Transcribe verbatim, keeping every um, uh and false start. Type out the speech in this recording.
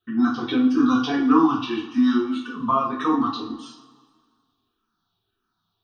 significant are the technologies used by the combatants.